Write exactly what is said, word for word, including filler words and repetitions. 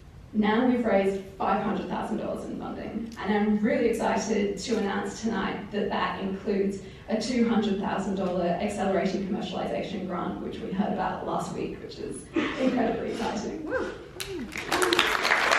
Now we've raised five hundred thousand dollars in funding, and I'm really excited to announce tonight that that includes a two hundred thousand dollars Accelerating Commercialization grant, which we heard about last week, which is incredibly exciting.